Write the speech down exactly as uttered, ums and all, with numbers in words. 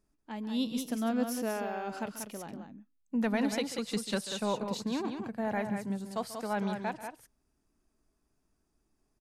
они и становятся хард-скиллами. Давай на всякий случай сейчас еще уточним, какая разница между софт-скиллами и хард-скиллами.